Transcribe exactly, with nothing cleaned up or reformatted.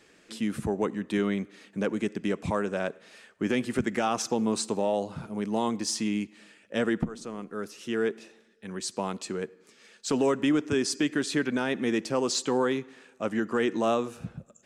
Thank you for what you're doing and that we get to be a part of that. We thank you for the gospel most of all, and we long to see every person on earth hear it and respond to it. So Lord, be with the speakers here tonight. May they tell a story of your great love,